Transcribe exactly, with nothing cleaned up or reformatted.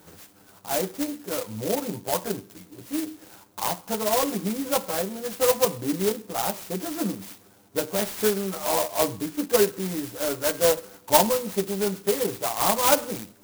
I think uh, more importantly, you see, after all, he is a Prime Minister of a billion plus citizens. The question of, of difficulties uh, that the common citizen face, the Aam Aadmi,